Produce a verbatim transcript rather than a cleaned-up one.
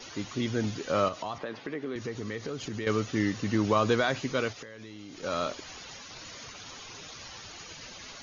the Cleveland uh, offense, particularly Baker Mayfield, should be able to to do well. They've actually got a fairly uh,